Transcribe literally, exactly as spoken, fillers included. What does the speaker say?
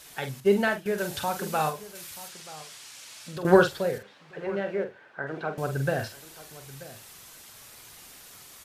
I did not hear them talk about the worst players. I did not hear. I heard them talk about the best.